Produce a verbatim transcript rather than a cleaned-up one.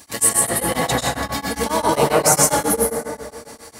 This is the finish. The following are some